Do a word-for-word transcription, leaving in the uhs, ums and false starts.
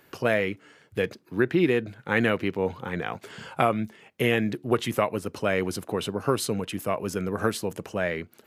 play that repeated. I know, people. I know. Um, and what you thought was a play was, of course, a rehearsal. And what you thought was in the rehearsal of the play